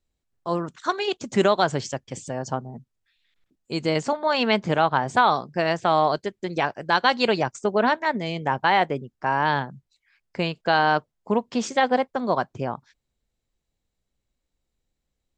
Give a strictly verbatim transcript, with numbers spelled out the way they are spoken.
어, 커뮤니티 들어가서 시작했어요, 저는. 이제 소모임에 들어가서, 그래서 어쨌든 야- 나가기로 약속을 하면은 나가야 되니까, 그러니까 그렇게 시작을 했던 것 같아요.